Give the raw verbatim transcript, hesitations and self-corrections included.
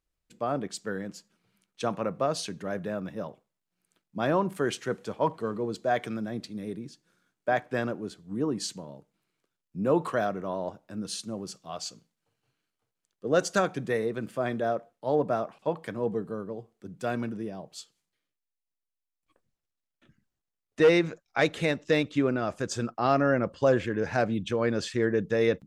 Bond experience, jump on a bus or drive down the hill. My own first trip to Hochgurgel was back in the nineteen eighties. Back then it was really small, no crowd at all, and the snow was awesome. But let's talk to Dave and find out all about Hoch and Obergurgel, the Diamond of the Alps. Dave, I can't thank you enough. It's an honor and a pleasure to have you join us here today at